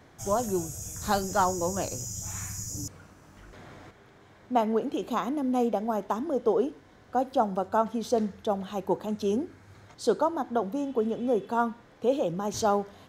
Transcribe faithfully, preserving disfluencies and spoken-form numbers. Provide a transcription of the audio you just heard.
Quá vui, hơn con của mẹ. Mẹ Nguyễn Thị Khả năm nay đã ngoài tám mươi tuổi, có chồng và con hy sinh trong hai cuộc kháng chiến. Sự có mặt động viên của những người con, thế hệ mai sau